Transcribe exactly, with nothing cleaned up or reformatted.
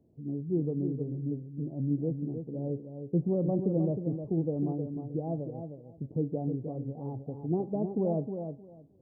It's where a bunch of investors pool their money together to take down these larger assets. And that, that's where I've